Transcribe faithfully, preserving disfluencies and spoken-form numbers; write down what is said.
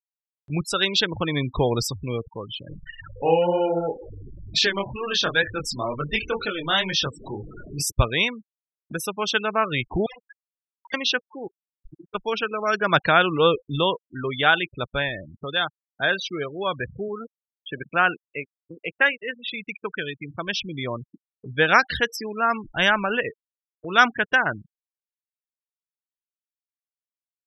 מוצרים שהם יכולים למכור לסוכנויות כלשהם, או שהם יוכלו לשווק את עצמם, אבל טיקטוקרים, מה הם ישווקו? מספרים? בסופו של דבר, ריקוד? הם ישווקו. בסופו של דבר גם הקהל הוא לא, לא לויאלי כלפיהם. אתה יודע, היה איזשהו אירוע בחול, שבכלל הייתה איזושהי טיקטוקרית עם חמש מיליון, ורק חצי אולם היה מלא. אולם קטן.